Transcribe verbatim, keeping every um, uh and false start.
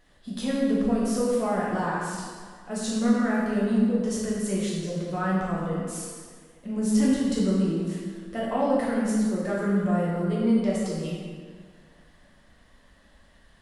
He carried the point so far at last as to murmur at the unequal dispensations of divine providence, and was tempted to believe that all occurrences were governed by a malignant destiny.